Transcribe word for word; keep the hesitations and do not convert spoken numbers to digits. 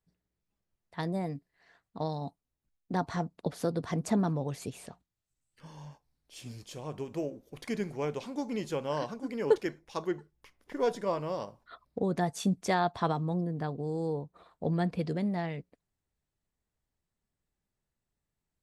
나는, 어, 나 밥 없어도 반찬만 먹을 수 있어. 진짜? 너, 너 어떻게 된 거야? 너 한국인이잖아. 한국인이 어떻게 밥을 피- 필요하지가 않아. 오, 나 진짜 밥 안 먹는다고 엄마한테도 맨날